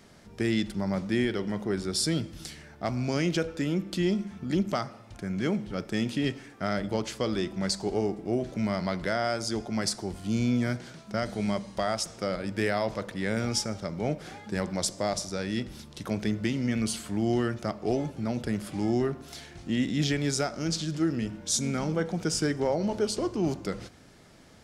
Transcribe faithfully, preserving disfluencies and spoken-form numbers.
peito, mamadeira, alguma coisa assim, a mãe já tem que limpar, entendeu? Já tem que, ah, igual te falei, com uma esco- ou, ou com uma, uma gaze, ou com uma escovinha, tá? Com uma pasta ideal para criança, tá bom? Tem algumas pastas aí que contém bem menos flúor, tá? Ou não tem flúor. E higienizar antes de dormir, senão vai acontecer igual uma pessoa adulta.